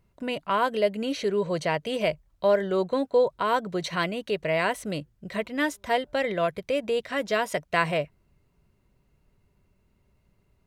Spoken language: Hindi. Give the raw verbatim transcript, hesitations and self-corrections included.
में आग लगनी शुरू हो जाती है और लोगों को आग बुझाने के प्रयास में घटनास्थल पर लौटते देखा जा सकता है।